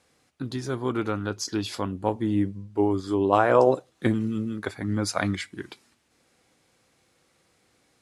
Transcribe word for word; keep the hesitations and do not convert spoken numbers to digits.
Dieser wurde dann letztlich von Bobby Beausoleil im Gefängnis eingespielt.